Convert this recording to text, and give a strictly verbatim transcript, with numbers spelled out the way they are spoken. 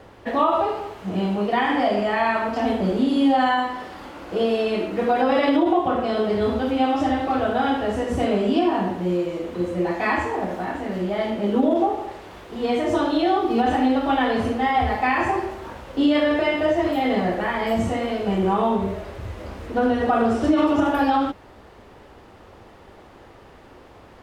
Cope, eh, muy grande, había mucha gente herida. Eh, recuerdo ver el humo porque donde nosotros vivíamos era el Polo Norte, entonces se veía de, desde la casa, ¿verdad? Se veía el, el humo y ese sonido iba saliendo con la vecina de la casa y de repente se viene, ¿verdad? Ese menón, donde cuando nosotros íbamos a hablar